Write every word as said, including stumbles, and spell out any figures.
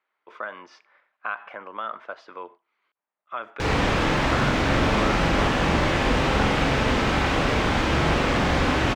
friends at Kendal Mountain Festival. I've been